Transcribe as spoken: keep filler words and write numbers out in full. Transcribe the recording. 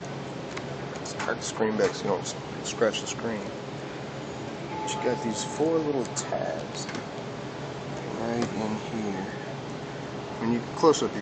It's hard to screen back so you don't scratch the screen. But you got these four little tabs right in here. When you close up,